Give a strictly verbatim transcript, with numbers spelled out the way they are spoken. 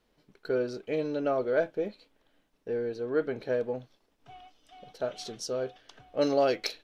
because in the Naga Epic there is a ribbon cable attached inside, unlike